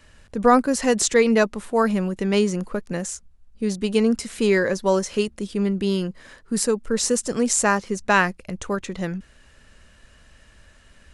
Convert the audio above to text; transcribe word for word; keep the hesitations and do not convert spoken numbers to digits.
The Bronco's head straightened out before him with amazing quickness. He was beginning to fear as well as hate the human being who so persistently sat his back and tortured him.